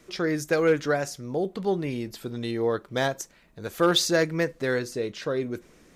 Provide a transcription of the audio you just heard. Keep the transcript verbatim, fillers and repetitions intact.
trades that would address multiple needs for the New York Mets. In the first segment, there is a trade with